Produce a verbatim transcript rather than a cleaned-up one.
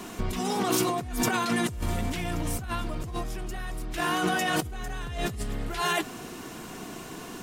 Думал, что я справлюсь, я не был самым лучшим для тебя, но я стараюсь брать.